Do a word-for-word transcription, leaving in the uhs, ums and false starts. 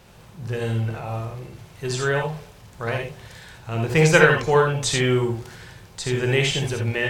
than um, Israel, right? Um, the things that are important to to the nations of men